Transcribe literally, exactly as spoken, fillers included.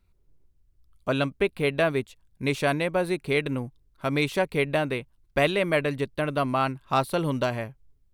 Olympic ਖੇਡਾਂ ਵਿੱਚ ਨਿਸ਼ਾਨੇਬਾਜ਼ੀ ਖੇਡ ਨੂੰ ਹਮੇਸ਼ਾ ਖੇਡਾਂ ਦੇ ਪਹਿਲੇ ਮੈਡਲ ਜਿੱਤਣ ਦਾ ਮਾਣ ਹਾਸਲ ਹੁੰਦਾ ਹੈ।